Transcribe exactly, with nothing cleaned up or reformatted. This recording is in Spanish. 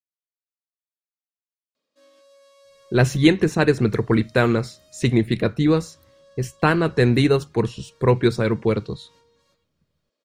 Las siguientes áreas metropolitanas significativas están atendidas por sus propios aeropuertos.